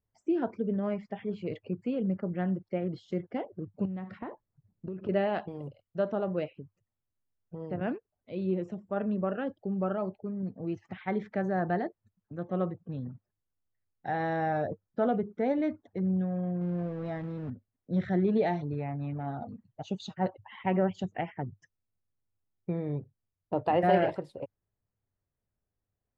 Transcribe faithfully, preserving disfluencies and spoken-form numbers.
بُصّي، هاطلب إن هو يفتح لي شركتي الmakeup brand بتاعي للشركة وتكون ناجحة، دول كده إمم. ده طلب واحد. إمم. تمام، يسفّرني برّه، تكون برّه وتكون ويفتحها لي في كذا بلد، ده طلب اتنين. آآ الطلب التالت إنه يعني يخلّي لي أهلي، يعني ما ما أشوفش ح حاجة وحشة في أي حد. إمم. طب تعالي أسألِك ده آخر سؤال.